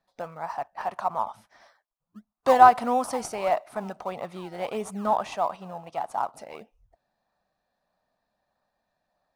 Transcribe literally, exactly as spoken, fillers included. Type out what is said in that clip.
Bumrah had, had come off. But I can also see it from the point of view that it is not a shot he normally gets out to.